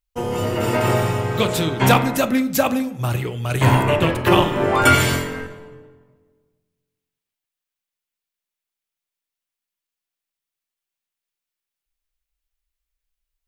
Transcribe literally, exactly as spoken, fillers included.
Go to w w w dot mario mariani dot com.